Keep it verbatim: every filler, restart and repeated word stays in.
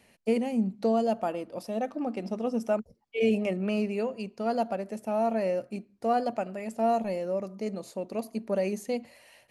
Era en toda la pared, o sea, era como que nosotros estábamos en el medio y toda la pared estaba alrededor, y toda la pantalla estaba alrededor de nosotros y por ahí se